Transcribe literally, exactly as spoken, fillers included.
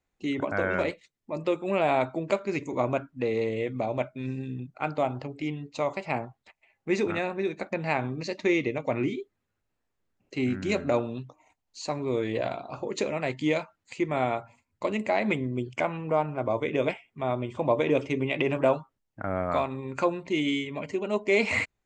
Thì bọn tôi cũng À, vậy, bọn tôi cũng là cung cấp cái dịch vụ bảo mật để bảo mật, ừm, an toàn thông tin cho khách hàng. Ví dụ à, nhá, ví dụ các ngân hàng nó sẽ thuê để nó quản lý, thì ký hợp ừm, đồng xong rồi, à, hỗ trợ nó này kia. Khi mà có những cái mình mình cam đoan là bảo vệ được ấy, mà mình không bảo vệ được thì mình lại đền hợp đồng, ờ, còn không thì mọi thứ vẫn ok.